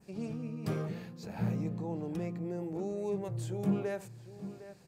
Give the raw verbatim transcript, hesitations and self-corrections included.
So how you gonna make me move with my two left?